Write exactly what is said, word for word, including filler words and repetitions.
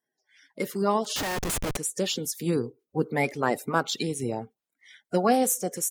If we all share the statistician's view, would make life much easier. The way a statistician